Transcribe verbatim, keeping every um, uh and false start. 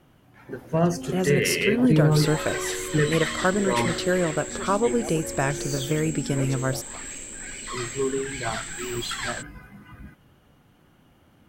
It has an extremely dark surface, made of carbon-rich material that probably dates back to the very beginning of our including the